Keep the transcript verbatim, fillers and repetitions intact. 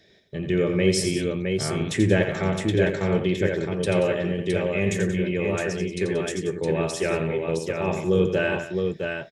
and do a Macy, do a Macy um, to that con to that condyle defect of the patella, and then do an antramedializing tibial tubercle osteotomy, both to offload that, offload that.